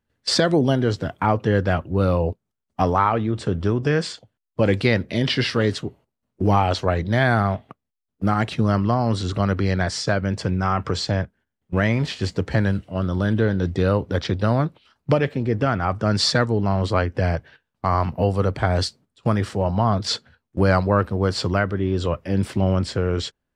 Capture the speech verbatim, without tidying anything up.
several lenders that out there that will allow you to do this. But again, interest rates wise right now, non-Q M loans is going to be in that seven to nine percent range, just depending on the lender and the deal that you're doing. But it can get done. I've done several loans like that um, over the past twenty-four months where I'm working with celebrities or influencers